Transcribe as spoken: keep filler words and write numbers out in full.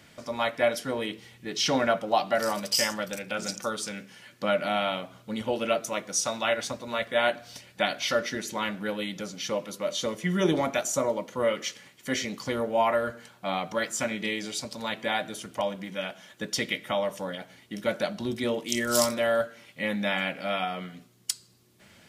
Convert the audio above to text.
something like that. It's really, it's showing up a lot better on the camera than it does in person. But uh, when you hold it up to like the sunlight or something like that, that chartreuse line really doesn't show up as much. So if you really want that subtle approach, fishing clear water, uh, bright sunny days or something like that, this would probably be the, the ticket color for you. You've got that bluegill ear on there and that um,